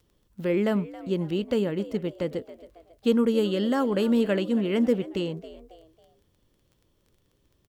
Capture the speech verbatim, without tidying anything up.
வெள்ளம் என் வீட்டை அழித்துவிட்டது. என்னுடைய எல்லா உடைமைகளையும் இழந்துவிட்டேன்.